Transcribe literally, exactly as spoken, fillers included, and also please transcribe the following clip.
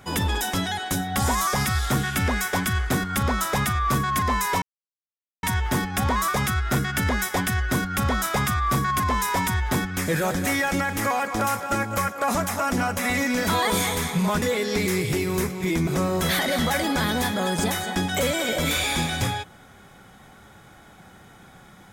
रतिया न कटत कटत न दिन हो मनेली ही उपीम हो। अरे बड़ी महंगा भौजा ए